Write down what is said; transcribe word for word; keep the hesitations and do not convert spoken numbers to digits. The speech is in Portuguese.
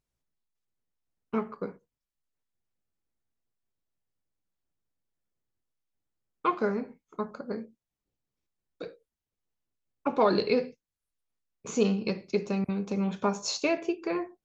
Ok. Ok. Ok. Opa, olha, eu, sim, eu, eu tenho, tenho um espaço de estética.